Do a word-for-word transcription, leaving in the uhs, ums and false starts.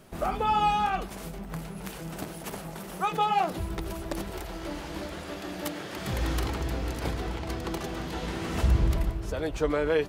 Rumble! Rumble! Senin kömeğe